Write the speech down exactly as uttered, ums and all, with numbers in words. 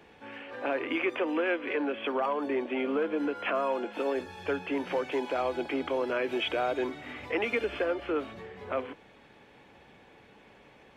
Uh, you get to live in the surroundings, and you live in the town. It's only thirteen, fourteen thousand people in Eisenstadt, and, and you get a sense of, of